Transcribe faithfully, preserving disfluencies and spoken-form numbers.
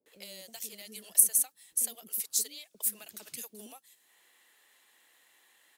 داخل هذه المؤسسة، سواء في التشريع أو في مراقبة الحكومة.